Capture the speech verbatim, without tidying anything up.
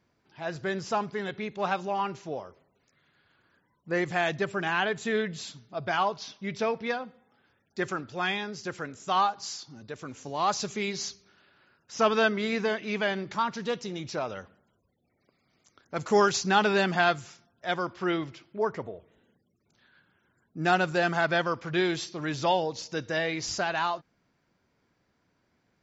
has been something that people have longed for. They've had different attitudes about utopia, different plans, different thoughts, different philosophies, some of them either even contradicting each other. Of course, none of them have ever proved workable. None of them have ever produced the results that they set out